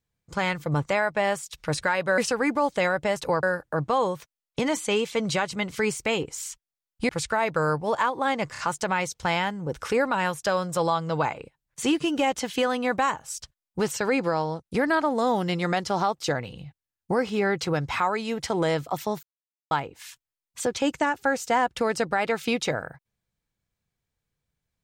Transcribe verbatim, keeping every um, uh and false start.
plan from a therapist, prescriber, cerebral therapist, or, or both in a safe and judgment-free space. Your prescriber will outline a customized plan with clear milestones along the way, so you can get to feeling your best. With Cerebral, you're not alone in your mental health journey. We're here to empower you to live a full life. So take that first step towards a brighter future.